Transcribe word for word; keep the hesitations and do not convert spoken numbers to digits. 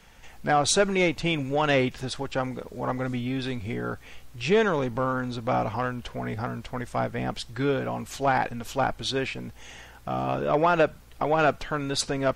Now, a seventy eighteen one eighth is what I'm what I'm going to be using here. Generally burns about one twenty, one twenty-five amps good on flat in the flat position. Uh, I wound up I wound up turning this thing up